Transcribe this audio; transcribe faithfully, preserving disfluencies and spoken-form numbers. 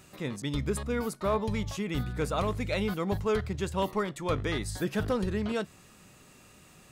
Meaning this player was probably cheating because I don't think any normal player can just teleport into a base. They kept on hitting me on